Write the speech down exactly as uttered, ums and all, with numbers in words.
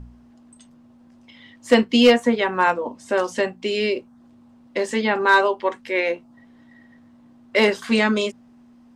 sentí ese llamado, o sea, sentí ese llamado porque eh, fui a mí